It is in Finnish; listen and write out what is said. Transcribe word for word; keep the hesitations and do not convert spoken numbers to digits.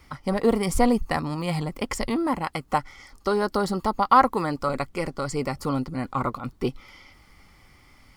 Ja mä yritin selittää mun miehelle, että eikö sä ymmärrä, että toi, toi sun tapa argumentoida kertoo siitä, että sulla on tämmöinen arrogantti